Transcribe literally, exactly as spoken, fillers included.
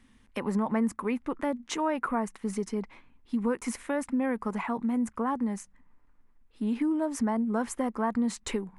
It was not men's grief, but their joy Christ visited. He worked his first miracle to help men's gladness. He who loves men loves their gladness too.